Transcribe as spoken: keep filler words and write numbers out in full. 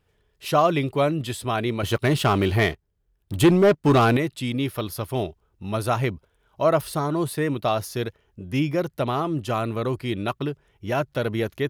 Shaolinquan جسمانی مشقیں شامل ہیں، جن میں پرانے چینی فلسفوں، مذاہب اور افسانوں سے متاثر دیگر تمام جانوروں کی نقل یا تربیت کے